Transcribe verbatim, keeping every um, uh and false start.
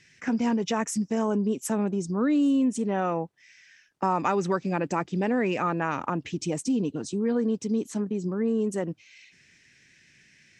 come down to Jacksonville and meet some of these Marines, you know. Um, I was working on a documentary on uh, on P T S D, and he goes, you really need to meet some of these Marines. And